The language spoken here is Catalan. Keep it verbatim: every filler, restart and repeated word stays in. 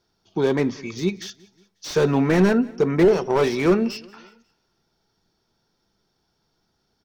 purament físics, s'anomenen també regions